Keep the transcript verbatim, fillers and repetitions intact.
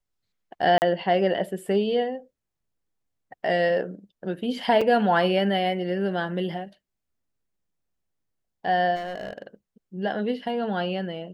الحاجة الأساسية. آه، مفيش حاجة معينة يعني لازم أعملها. آه، لا، مفيش حاجة معينة يعني.